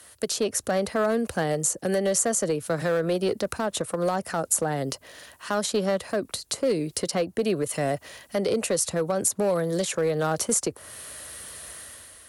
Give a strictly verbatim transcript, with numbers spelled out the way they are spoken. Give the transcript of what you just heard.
but she explained her own plans and the necessity for her immediate departure from Leichhardt's land, how she had hoped, too, to take Biddy with her and interest her once more in literary and artistic